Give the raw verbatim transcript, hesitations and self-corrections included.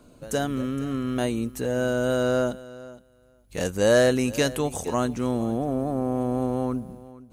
ميتا كذلك تخرجون.